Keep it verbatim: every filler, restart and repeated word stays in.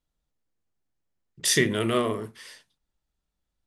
Sí, no, no.